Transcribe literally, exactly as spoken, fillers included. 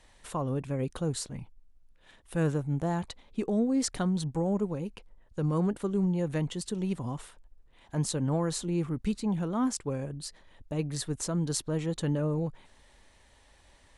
follow it very closely. Further than that, he always comes broad awake the moment Volumnia ventures to leave off, and sonorously repeating her last words, begs with some displeasure to know